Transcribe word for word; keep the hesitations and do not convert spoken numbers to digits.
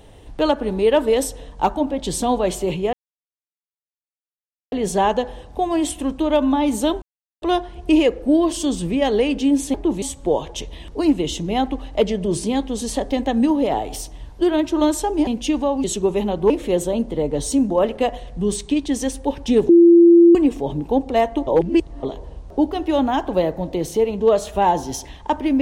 Pela primeira vez, a competição vai ser realizada com uma estrutura mais ampla e recursos via lei de incentivo ao esporte. O investimento é de duzentos e setenta mil reais. Durante o lançamento, o incentivo ao vice-governador fez a entrega simbólica dos kits esportivos, uniforme completo ou bola. O campeonato vai acontecer em duas fases. A primeira